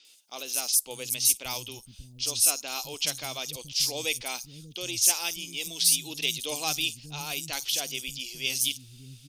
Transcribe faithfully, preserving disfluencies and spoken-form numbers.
Ale zas povedzme si pravdu, čo sa dá očakávať od človeka, ktorý sa ani nemusí udrieť do hlavy a aj tak všade vidí hviezdičky.